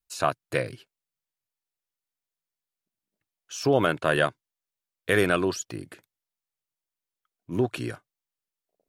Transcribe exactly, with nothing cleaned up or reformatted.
Sattei. Suomentaja Elina Lustig. Lukija